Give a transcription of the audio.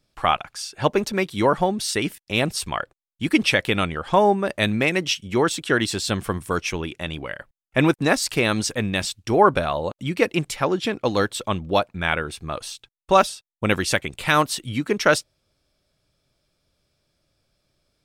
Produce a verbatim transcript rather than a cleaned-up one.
products, helping to make your home safe and smart. You can check in on your home and manage your security system from virtually anywhere. And with Nest Cams and Nest Doorbell, you get intelligent alerts on what matters most. Plus, when every second counts, you can trust